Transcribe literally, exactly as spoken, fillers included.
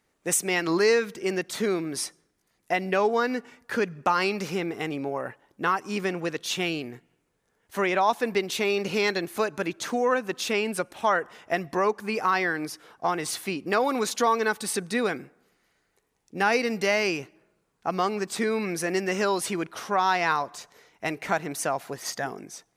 This man lived in the tombs, and no one could bind him anymore, not even with a chain. For he had often been chained hand and foot, but he tore the chains apart and broke the irons on his feet. No one was strong enough to subdue him. Night and day, among the tombs and in the hills, he would cry out and cut himself with stones.